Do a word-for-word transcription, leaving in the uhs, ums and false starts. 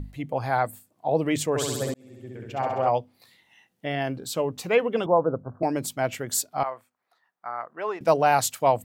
people have all the resources they need to do their job well. And so today we're going to go over the performance metrics of uh, really the last twelve